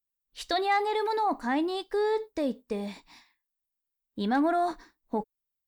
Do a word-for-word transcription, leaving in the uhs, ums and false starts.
人にあげるものを買いに行くって言って、今頃、ほ